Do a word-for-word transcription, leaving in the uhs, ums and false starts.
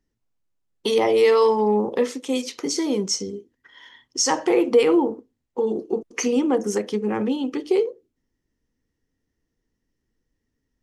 E aí eu, eu fiquei tipo, gente, já perdeu o, o clímax aqui pra mim? Porque